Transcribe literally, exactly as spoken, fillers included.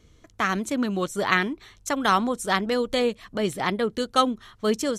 tám trên mười một dự án, trong đó một dự án bê o tê, bảy dự án đầu tư công với chiều